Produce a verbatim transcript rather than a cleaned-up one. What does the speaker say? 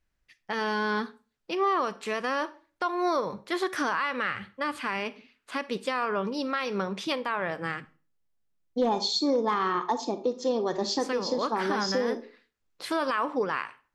呃，因为我觉得动物就是可爱嘛，那才才比较容易卖萌骗到人啊。也是啦，而且毕竟我的设所以我我定是说的可能是除了老虎啦。